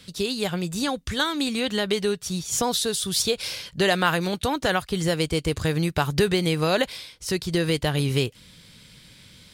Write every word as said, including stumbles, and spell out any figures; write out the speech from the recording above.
hier midi en plein milieu de la baie d'Authie, sans se soucier de la marée montante alors qu'ils avaient été prévenus par deux bénévoles, ce qui devait arriver